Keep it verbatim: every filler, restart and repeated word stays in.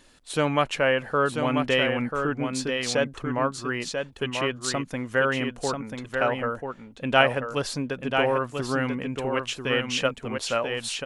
So much I had heard so one day when Prudence had said to Marguerite that she had something very important to tell her, and I had listened at the door of the room into which they had shut themselves.